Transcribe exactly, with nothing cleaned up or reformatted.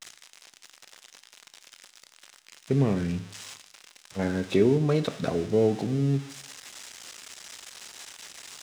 Đúng rồi. Và kiểu mấy tập đầu vô cũng